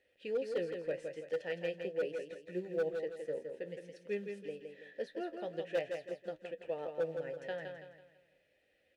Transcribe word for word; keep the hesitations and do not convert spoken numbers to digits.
He also requested that I make a waist of blue-watered silk for Missus Grimsly, as work on the dress would not require all my time.